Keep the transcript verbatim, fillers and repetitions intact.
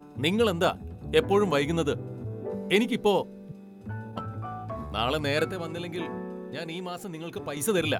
നിങ്ങൾ എന്താ എപ്പോഴും വൈകുന്നത്? എനിക്കിപ്പോ നാളെ നേരത്തെ വന്നില്ലെങ്കിൽ ഞാൻ ഈ മാസം നിങ്ങൾക്ക് പൈസ തരില്ല.